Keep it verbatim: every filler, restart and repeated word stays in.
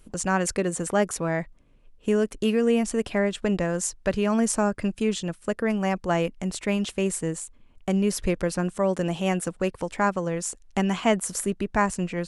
was not as good as his legs were. He looked eagerly into the carriage windows, but he only saw a confusion of flickering lamplight and strange faces, and newspapers unfurled in the hands of wakeful travelers, and the heads of sleepy passengers